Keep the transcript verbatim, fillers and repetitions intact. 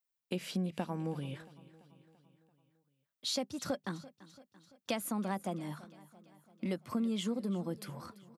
et finit par en mourir. Chapitre un. Cassandra Tanner. Le premier jour de mon retour.